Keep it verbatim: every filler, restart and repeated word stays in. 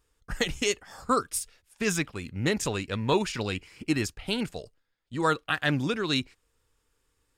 right? It hurts physically, mentally, emotionally. It is painful. You are, I, I'm literally